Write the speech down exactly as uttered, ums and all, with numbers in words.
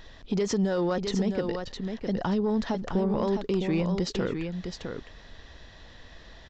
He doesn't know what to make of it, and I won't have poor old Adrian disturbed.